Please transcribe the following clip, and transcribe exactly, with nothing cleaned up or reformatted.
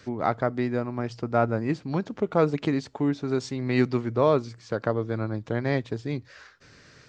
eu acabei dando uma estudada nisso, muito por causa daqueles cursos, assim, meio duvidosos que você acaba vendo na internet, assim.